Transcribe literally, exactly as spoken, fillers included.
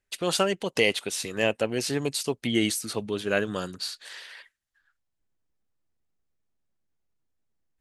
Tipo, é um cenário hipotético, assim, né? Talvez seja uma distopia isso dos robôs virarem humanos.